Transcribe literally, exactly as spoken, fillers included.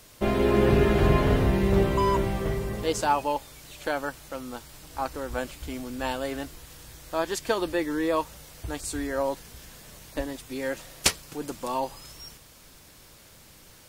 Hey Salvo, it's Trevor from the Outdoor Adventure Team with Matt Laven. I uh, just killed a big Rio, nice three year old, ten inch beard with the bow.